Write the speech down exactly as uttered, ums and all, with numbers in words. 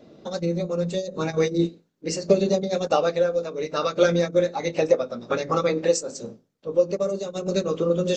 আমার ধীরে ধীরে মনে হচ্ছে মানে ওই বিশেষ করে যদি আমি আমার দাবা খেলার কথা বলি, দাবা খেলা আমি একবারে আগে খেলতে পারতাম না, মানে এখন আমার ইন্টারেস্ট আছে। তো বলতে পারো যে আমার মধ্যে নতুন নতুন যে